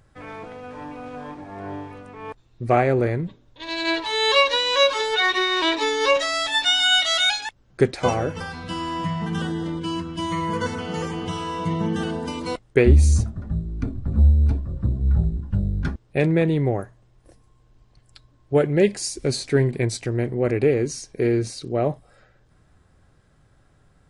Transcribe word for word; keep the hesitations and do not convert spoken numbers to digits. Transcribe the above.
violin, guitar, bass, and many more. What makes a stringed instrument what it is, is, well,